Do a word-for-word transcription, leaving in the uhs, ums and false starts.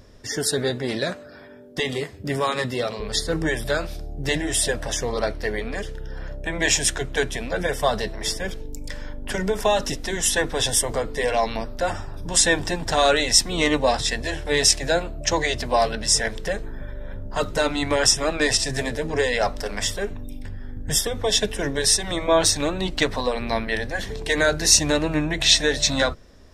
Şu sebebiyle deli, divane diye anılmıştır. Bu yüzden Deli Hüseyin Paşa olarak da bilinir. bin beş yüz kırk dört yılında vefat etmiştir. Türbe Fatih'te Hüseyin Paşa sokakta yer almakta. Bu semtin tarihi ismi Yenibahçe'dir ve eskiden çok itibarlı bir semtti. Hatta Mimar Sinan Mescidini de buraya yaptırmıştır. Hüseyin Paşa Türbesi Mimar Sinan'ın ilk yapılarından biridir. Genelde Sinan'ın ünlü kişiler için yaptığı